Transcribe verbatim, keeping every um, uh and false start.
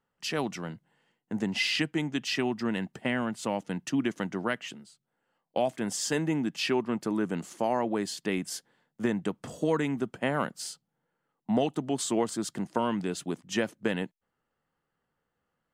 children and then shipping the children and parents off in two different directions, often sending the children to live in faraway states, then deporting the parents. Multiple sources confirm this, with Jeff Bennett,